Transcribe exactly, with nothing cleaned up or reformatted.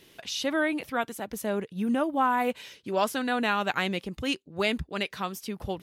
shivering throughout this episode. You know why. You also know now that I'm a complete wimp when it comes to cold